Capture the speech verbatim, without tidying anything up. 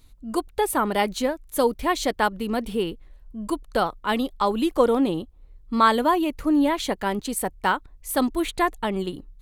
गुप्त साम्राज्य चौथ्या शताब्दीमध्ये गुप्त आणि औलिकरोने मालवा येथून या शकांची सत्ता संपुष्टात आणली.